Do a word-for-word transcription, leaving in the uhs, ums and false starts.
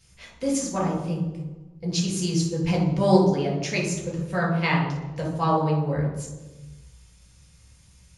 This is what I think. And she seized the pen boldly and traced with a firm hand the following words.